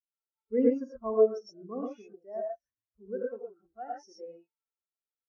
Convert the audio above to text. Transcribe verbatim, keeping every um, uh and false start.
brings a poem's emotional depth, political complexity,